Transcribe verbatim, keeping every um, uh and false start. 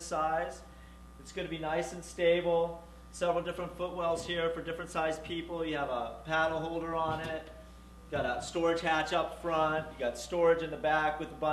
size. It's going to be nice and stable. Several different footwells here for different sized people. You have a paddle holder on it. Got a storage hatch up front. You got storage in the back with a bunch